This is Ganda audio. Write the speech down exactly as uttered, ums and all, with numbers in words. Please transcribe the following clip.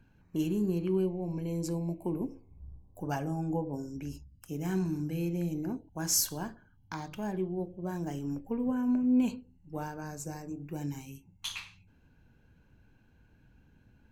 ly'erinnya eriweebwa omulenzi omukulu ku balongo bombi. Era mu mbeera eno Wasswa atwalibwa okuba nga ye mukulu wa munne gw'aba azaaliddwa naye.